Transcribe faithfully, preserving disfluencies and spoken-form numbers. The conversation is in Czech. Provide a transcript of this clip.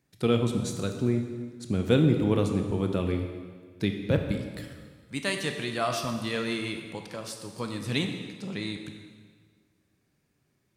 ktorého sme stretli, sme veľmi dôrazne povedali: Ty Pepík. Vítajte pri ďalšom dieli podcastu Koniec hry, ktorý